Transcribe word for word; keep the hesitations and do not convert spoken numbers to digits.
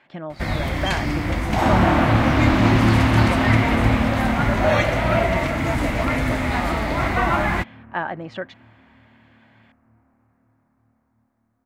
can also drag back because uh, and they start